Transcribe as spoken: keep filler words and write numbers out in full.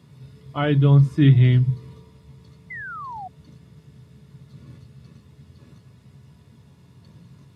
I don't see him.